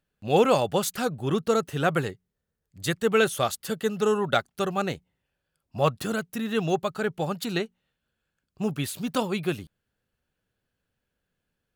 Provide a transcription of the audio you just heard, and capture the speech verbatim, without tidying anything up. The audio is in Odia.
ମୋର ଅବସ୍ଥା ଗୁରୁତର ଥିଲାବେଳେ ଯେତେବେଳେ ସ୍ୱାସ୍ଥ୍ୟକେନ୍ଦ୍ରରୁ ଡାକ୍ତରମାନେ ମଧ୍ୟରାତ୍ରିରେ ମୋ ପାଖରେ ପହଞ୍ଚିଲେ, ମୁଁ ବିସ୍ମିତ ହୋଇଗଲି।